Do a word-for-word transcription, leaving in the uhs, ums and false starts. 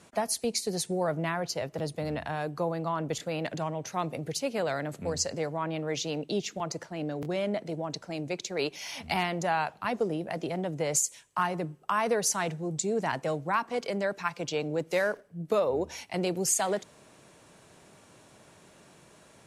That speaks to this war of narrative that has been uh, going on between Donald Trump in particular and, of course, mm. the Iranian regime. Each want to claim a win. They want to claim victory. Mm. And uh, I believe at the end of this, either either side will do that. They'll wrap it in their packaging with their bow and they will sell it